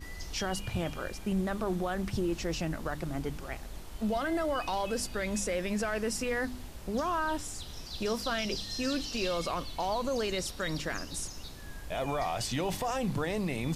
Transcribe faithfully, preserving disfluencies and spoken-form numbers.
Trust Pampers, the number one pediatrician recommended brand. Want to know where all the spring savings are this year? Ross. You'll find huge deals on all the latest spring trends. At Ross, you'll find brand name